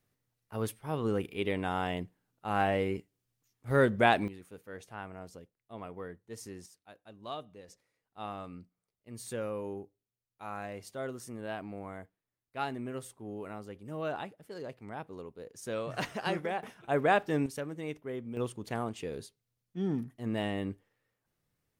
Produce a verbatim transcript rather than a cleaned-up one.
I was probably like eight or nine. I heard rap music for the first time, and I was like, "Oh my word, this is I, I love this." Um, and so I started listening to that more. Got into middle school, and I was like, you know what? I, I feel like I can rap a little bit. So I rap. I rapped in seventh and eighth grade middle school talent shows, mm. and then